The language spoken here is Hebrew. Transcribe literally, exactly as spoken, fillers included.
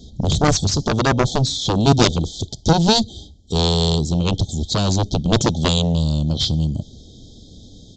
נכנס ועושה את העבודה באופן סולידי אבל אפקטיבי, זה מרים את הקבוצה הזאת באמת לגבהים מרשימים.